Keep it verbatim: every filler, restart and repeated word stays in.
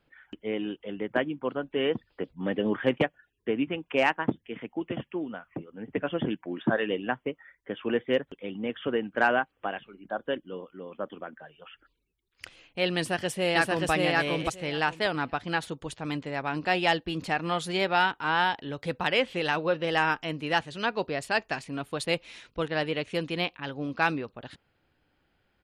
El, el detalle importante es, te meten urgencia, te dicen que hagas, que ejecutes tú una acción. En este caso es el pulsar el enlace, que suele ser el nexo de entrada para solicitarte lo, los datos bancarios. El mensaje se acompaña de este enlace a una página supuestamente de Abanca y al pinchar nos lleva a lo que parece la web de la entidad. Es una copia exacta, si no fuese porque la dirección tiene algún cambio, por ejemplo.